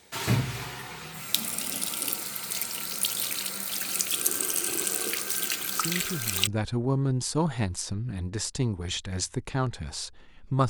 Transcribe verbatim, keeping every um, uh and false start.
Seemed to him that a woman so handsome and distinguished as the Countess must